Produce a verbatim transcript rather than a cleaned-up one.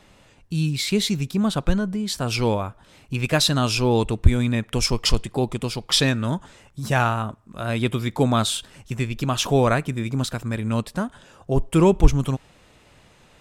η σχέση δική μας απέναντι στα ζώα. Ειδικά σε ένα ζώο το οποίο είναι τόσο εξωτικό και τόσο ξένο για, για, το δικό μας, για τη δική μας χώρα και τη δική μας καθημερινότητα, ο τρόπος με τον